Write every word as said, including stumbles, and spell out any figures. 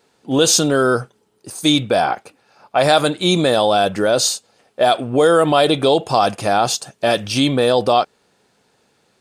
listener feedback. I have an email address at where am I to go podcast at gmail dot com.